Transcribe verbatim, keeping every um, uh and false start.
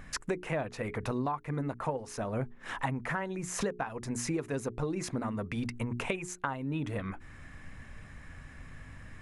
Ask the caretaker to lock him in the coal cellar, and kindly slip out and see if there's a policeman on the beat in case I need him.